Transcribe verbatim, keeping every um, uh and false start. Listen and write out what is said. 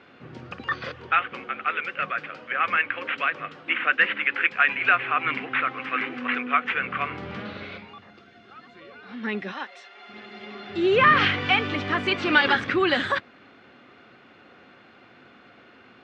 Achtung an alle Mitarbeiter, wir haben einen Code Swiper. Die Verdächtige trägt einen lilafarbenen Rucksack und versucht aus dem Park zu entkommen. Oh mein Gott. Ja, endlich passiert hier mal was Cooles.